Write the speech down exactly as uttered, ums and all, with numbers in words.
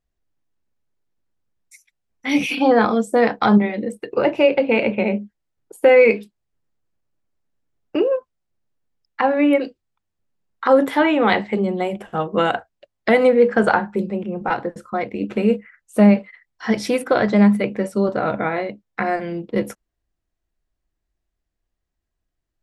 Okay, that was so unrealistic. Okay, okay, okay. So, mm, I mean, I will tell you my opinion later, but only because I've been thinking about this quite deeply. So, her, she's got a genetic disorder, right? And it's